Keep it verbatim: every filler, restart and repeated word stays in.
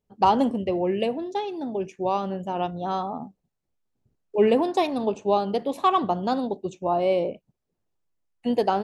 나는 근데 원래 혼자 있는 걸 좋아하는 사람이야. 원래 혼자 있는 걸 좋아하는데 또 사람 만나는 것도 좋아해. 근데 나는